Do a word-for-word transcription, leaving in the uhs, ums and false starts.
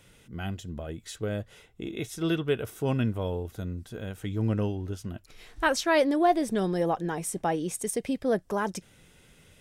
mountain bikes, where it's a little bit of fun involved, and uh, for young and old, isn't it? That's right, and the weather's normally a lot nicer by Easter, so people are glad to